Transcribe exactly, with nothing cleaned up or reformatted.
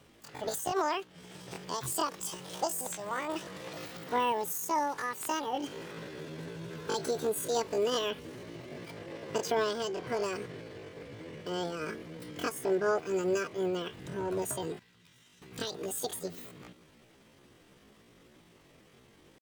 pretty similar, except this is the one where it was so off-centered, like you can see up in there. That's where I had to put a, a uh, custom bolt and a nut in there to hold this in. Tighten the sixty